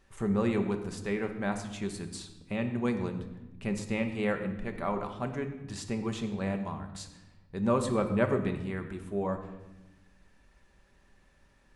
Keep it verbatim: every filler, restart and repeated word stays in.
familiar with the state of Massachusetts and New England can stand here and pick out a hundred distinguishing landmarks. And those who have never been here before